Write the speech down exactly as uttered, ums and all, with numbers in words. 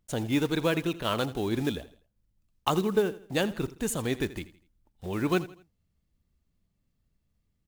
സംഗീത പരിപാടികൾ കാണാൻ പോയിരുന്നില്ല. അതുകൊണ്ട് ഞാൻ കൃത്യസമയത്തെത്തി. മുഴുവൻ